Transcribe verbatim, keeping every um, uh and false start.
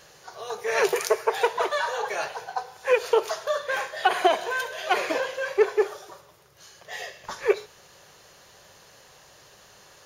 Oh god. Oh god.